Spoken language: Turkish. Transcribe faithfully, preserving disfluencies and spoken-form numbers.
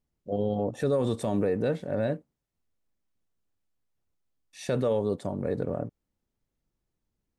O Shadow of the Tomb Raider. Evet. Shadow of the Tomb Raider var.